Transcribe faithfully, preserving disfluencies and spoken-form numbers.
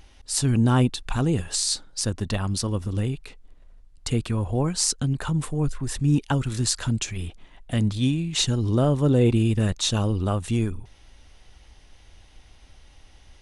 "Sir Knight Peleus," said the damsel of the lake, "take your horse and come forth with me out of this country, and ye shall love a lady that shall love you."